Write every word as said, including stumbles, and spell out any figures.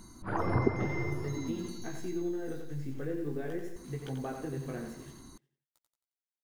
Delphine ha sido uno de los principales lugares de combate de Francia.